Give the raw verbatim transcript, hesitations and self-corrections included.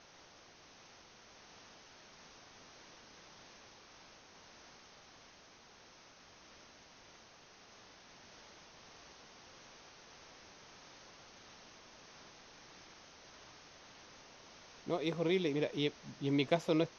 No, y es horrible. Mira, y, y en mi caso no es